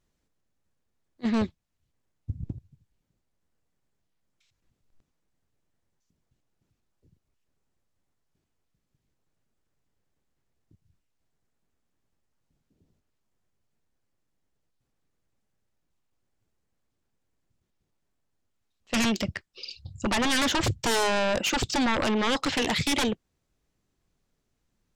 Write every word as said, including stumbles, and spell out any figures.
مهم. فهمتك. وبعدين انا شفت شفت المو- المواقف الاخيره اللي